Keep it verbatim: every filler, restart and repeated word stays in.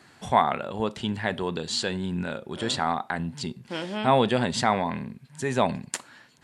话了，或听太多的声音了，我就想要安静。嗯、然后我就很向往这种